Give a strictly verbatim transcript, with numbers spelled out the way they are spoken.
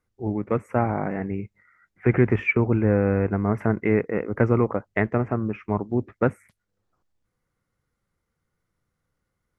وبتوسع يعني فكرة الشغل. آه، لما مثلا ايه إيه، بكذا لغة، يعني انت مثلا مش مربوط بس.